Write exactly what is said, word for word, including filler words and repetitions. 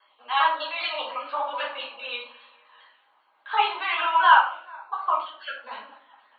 นะนี่ไม่ได้ผมชมเป็นสิ่งดีใครจะไม่รู้ล่ะว่าเขาคิดแบบนั้น